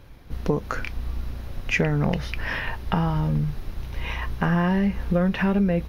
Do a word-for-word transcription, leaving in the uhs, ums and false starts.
book journals. Um, I learned how to make